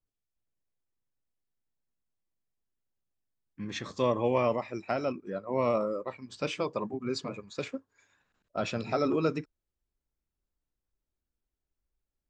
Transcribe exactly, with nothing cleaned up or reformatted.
مش اختار، هو راح الحالة، يعني هو راح المستشفى وطلبوه بالاسم عشان المستشفى، عشان الحالة الأولى دي.